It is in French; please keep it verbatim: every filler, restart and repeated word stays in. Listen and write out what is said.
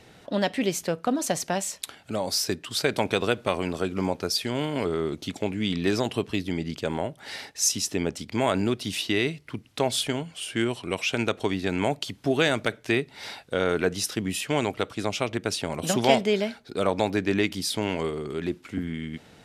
On n'a plus les stocks. Comment ça se passe ? Alors, c'est, tout ça est encadré par une réglementation euh, qui conduit les entreprises du médicament systématiquement à notifier toute tension sur leur chaîne d'approvisionnement qui pourrait impacter euh, la distribution et donc la prise en charge des patients. Alors, dans souvent, quel délai ? Alors, dans des délais qui sont euh, les plus...